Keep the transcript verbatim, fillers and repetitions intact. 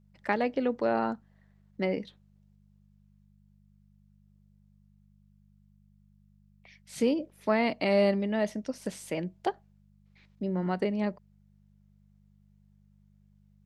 escala que lo pueda medir. Sí, fue en mil novecientos sesenta. Mi mamá tenía